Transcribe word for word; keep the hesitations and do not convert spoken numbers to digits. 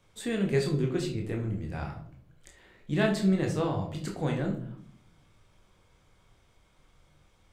수요는 계속 늘 것이기 때문입니다. 이러한 측면에서 비트코인은